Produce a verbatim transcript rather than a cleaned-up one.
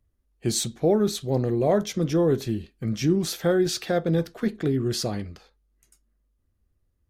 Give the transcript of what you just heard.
His supporters won a large majority and Jules Ferry's cabinet quickly resigned.